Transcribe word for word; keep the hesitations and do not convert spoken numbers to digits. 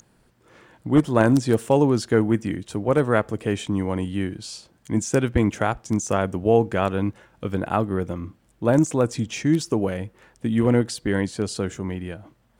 With Lens, your followers go with you to whatever application you want to use. And instead of being trapped inside the walled garden of an algorithm, Lens lets you choose the way that you want to experience your social media.